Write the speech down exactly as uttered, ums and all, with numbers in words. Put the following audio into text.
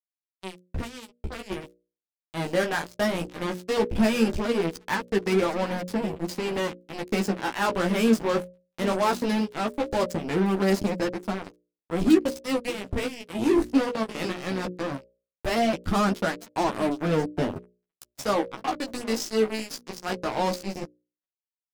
and they're not staying. They're still playing players after they are on their team. We've seen that in the case of Albert Haynesworth in the Washington uh, football team. They were Redskins at the time. But he was still getting paid, and he was still in the N F L. Bad contracts are a real thing. So I'm about to do this series. It's like the all-season